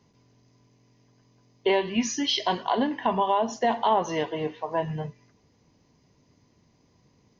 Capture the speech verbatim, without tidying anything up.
Er ließ sich an allen Kameras der A-Serie verwenden.